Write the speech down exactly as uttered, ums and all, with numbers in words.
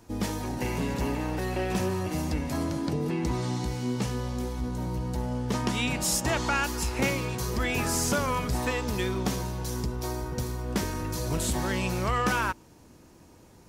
Each step I take brings something new. When spring arrives